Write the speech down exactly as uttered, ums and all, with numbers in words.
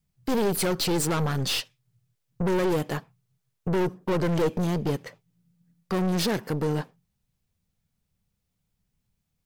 перелетел через Ла-Манш. Было лето. Был подан летний обед. Помню, жарко было.